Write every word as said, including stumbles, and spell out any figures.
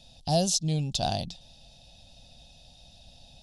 as noontide.